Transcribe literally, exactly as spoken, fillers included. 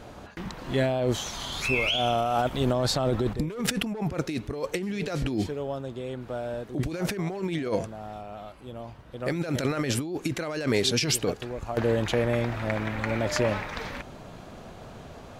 Yeah, it was, uh, you know, it's not a good day. No hem fet un bon partit, però hem lluitat dur. Ho podem fer molt millor. Hem d'entrenar més dur i treballar més, això és tot.